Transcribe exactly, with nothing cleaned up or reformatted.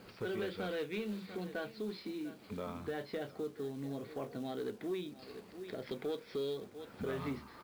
trebuie să revin, sunt Atsushi, da. De aceea scot un număr foarte mare de pui, ca să pot să rezist.